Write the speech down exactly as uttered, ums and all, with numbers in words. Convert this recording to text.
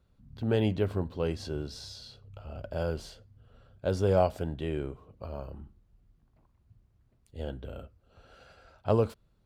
to many different places, uh, as as they often do. Um, and uh, I look